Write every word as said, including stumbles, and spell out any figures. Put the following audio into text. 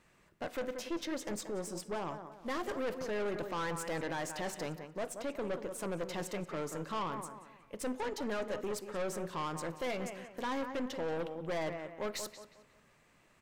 but for the teachers and schools as well. Now that we have clearly defined standardized testing, let's take a look at some of the testing pros and cons. It's important to note that these pros and cons are things that I have been told, read, or experienced